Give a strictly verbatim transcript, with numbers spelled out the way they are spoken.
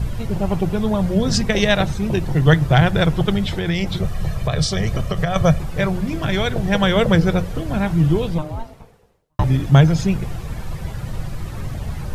Eu tava tocando uma música e era assim, daí tu pegou a guitarra, era totalmente diferente. Eu sonhei que eu tocava, era um Mi maior e um Ré maior, mas era tão maravilhoso. Mas assim,